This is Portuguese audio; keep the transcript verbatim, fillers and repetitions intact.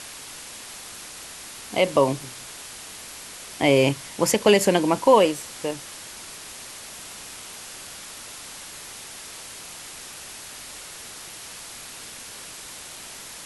É bom. É. Você coleciona alguma coisa?